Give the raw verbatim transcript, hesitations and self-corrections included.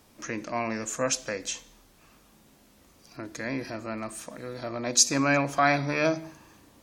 print only the first page. Okay, you have an you have an H T M L file here.